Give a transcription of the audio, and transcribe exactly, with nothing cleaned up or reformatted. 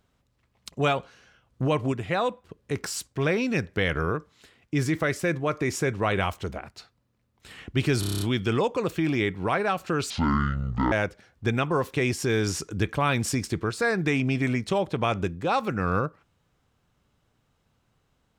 Well, what would help explain it better is if I said what they said right after that. Because with the local affiliate, right after saying that the number of cases declined sixty percent, they immediately talked about the governor